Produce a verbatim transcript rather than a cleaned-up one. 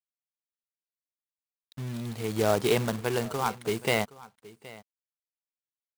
Ừm, thì giờ chị em mình phải lên kế hoạch kỹ càng.